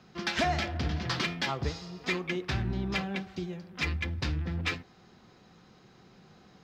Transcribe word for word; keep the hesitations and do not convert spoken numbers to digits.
Hey! I went to the animal fair.